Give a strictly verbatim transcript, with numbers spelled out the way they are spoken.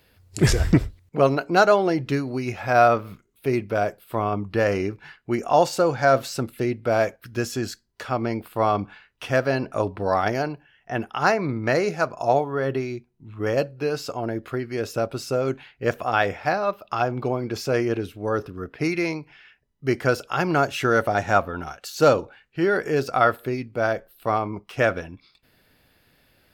Exactly. Well, n- not only do we have feedback from Dave, we also have some feedback. This is coming from Kevin O'Brien, and I may have already read this on a previous episode. If I have, I'm going to say it is worth repeating because I'm not sure if I have or not. So here is our feedback from Kevin.